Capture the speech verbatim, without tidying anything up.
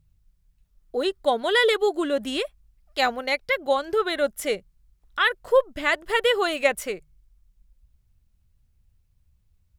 ওই কমলালেবুগুলো দিয়ে কেমন একটা গন্ধ বেরোচ্ছে আর খুব ভ্যাদভ্যাদে হয়ে গেছে।